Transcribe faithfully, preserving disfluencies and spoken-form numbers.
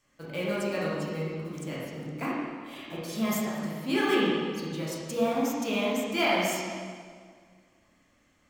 에너지가 넘치는 곡이지 않습니까? I can't stop the feeling, so just dance, dance, dance.